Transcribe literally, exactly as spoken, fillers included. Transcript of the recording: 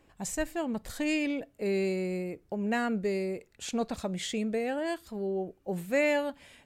הספר מתחיל אומנם בשנות החמישים בערך, הוא עובר